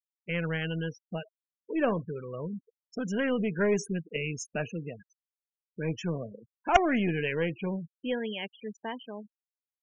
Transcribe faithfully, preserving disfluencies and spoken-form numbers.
and randomness, but we don't do it alone. So today we'll be graced with a special guest, Rachel. How are you today, Rachel? Feeling extra special.